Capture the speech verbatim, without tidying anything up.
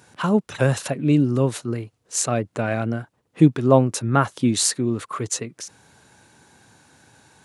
"How perfectly lovely," sighed Diana, who belonged to Matthew's school of critics.